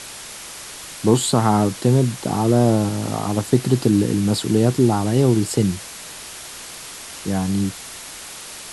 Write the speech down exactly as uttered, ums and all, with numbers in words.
بص، هعتمد على على فكرة ال- المسؤوليات اللي عليا والسن يعني.